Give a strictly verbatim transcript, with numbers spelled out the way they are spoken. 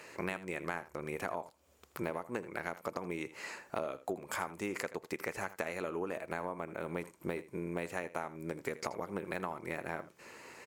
แนบเนียนมากตรงนี้ถ้าออกในวรรคหนึ่งนะครับก็ต้องมีกลุ่มคำที่กระตุกจิตกระชากใจให้เรารู้แหละนะว่ามันเออไม่ไม่ไม่ใช่ตามหนึ่งเจ็ดสองวรรคหนึ่งแน่นอนเนี่ยนะครับ